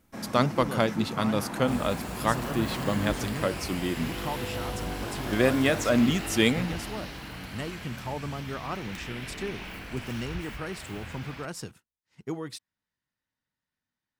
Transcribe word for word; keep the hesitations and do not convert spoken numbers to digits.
Dankbarkeit nicht anders können, als praktisch Barmherzigkeit zu leben. Wir werden jetzt ein Lied singen. Now you can call them on your auto insurance too with the Name Your Price tool from Progressive. It works